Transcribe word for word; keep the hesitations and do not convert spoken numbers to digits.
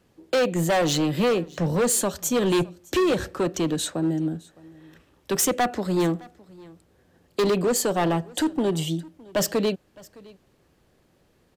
exagérer pour ressortir les pires côtés de soi-même. Donc c'est pas pour rien. Et l'ego sera là toute notre vie. Parce que l'ego